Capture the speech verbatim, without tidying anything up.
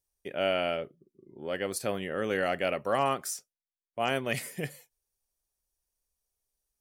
uh, like I was telling you earlier, I got a Bronx. Finally.